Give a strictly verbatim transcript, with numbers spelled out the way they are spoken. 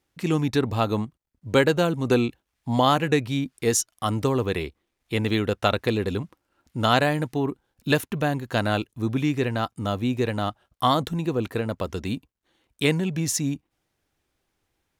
kilometre ഭാഗം ബഡദാൾ മുതൽ Maradagi S Andola വരെ എന്നിവയുടെ തറക്കല്ലിടലും നാരായണപൂർ ലെഫ്റ്റ് ബാങ്ക് കനാൽ വിപുലീകരണ നവീകരണ ആധുനികവൽക്കരണ പദ്ധതി, എൻഎൽബിസി